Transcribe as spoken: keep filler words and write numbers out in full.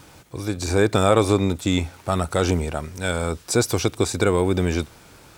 Pozrite sa, je to na rozhodnutí pána Kažimíra. Cez to všetko si treba uvedomiť, že